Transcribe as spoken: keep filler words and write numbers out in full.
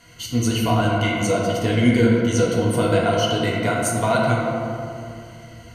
sich vor allem gegenseitig der Lüge. Dieser Tonfall beherrschte den ganzen Wahlkampf.